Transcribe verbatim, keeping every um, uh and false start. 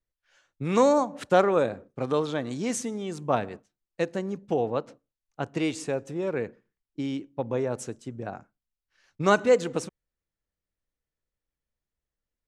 Но, второе продолжение, если не избавит, это не повод отречься от веры и побояться тебя. Но опять же, посмотрите,